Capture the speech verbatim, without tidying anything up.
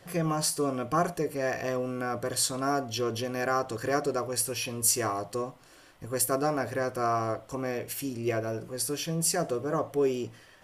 Che Maston, a parte che è un personaggio generato, creato da questo scienziato, e questa donna creata come figlia da questo scienziato, però poi